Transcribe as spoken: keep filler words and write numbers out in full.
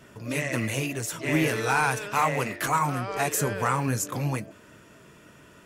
Make them haters realize I wasn't clowning. Act around is going